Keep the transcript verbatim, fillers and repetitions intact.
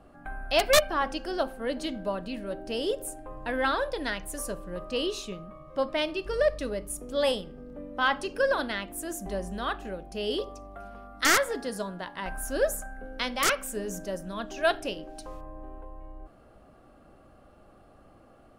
Every particle of rigid body rotates around an axis of rotation perpendicular to its plane. Particle on axis does not rotate as it is on the axis, and axis does not rotate.